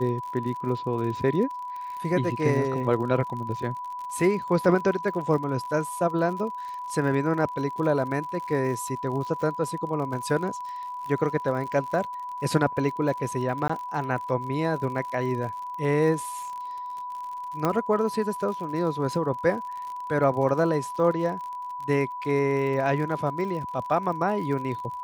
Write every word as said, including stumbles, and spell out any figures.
de películas o de series y Fíjate si tengas que como alguna recomendación. sí, justamente ahorita conforme lo estás hablando, se me vino una película a la mente que si te gusta tanto así como lo mencionas, yo creo que te va a encantar. Es una película que se llama Anatomía de una caída. Es, no recuerdo si es de Estados Unidos o es europea, pero aborda la historia de que hay una familia, papá, mamá y un hijo.